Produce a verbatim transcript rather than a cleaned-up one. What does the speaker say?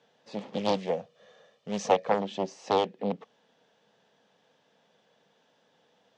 behavior, these psychologists said in